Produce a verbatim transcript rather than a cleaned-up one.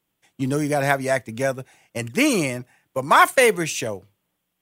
You know you got to have your act together. And then, but my favorite show